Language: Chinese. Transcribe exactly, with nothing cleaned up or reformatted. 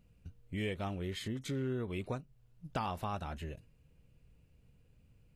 岳刚为时之为官，大发达之人。